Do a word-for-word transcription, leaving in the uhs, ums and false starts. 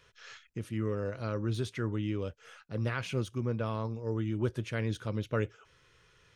If you were a resistor, were you a, a nationalist Kuomintang, or were you with the Chinese Communist Party?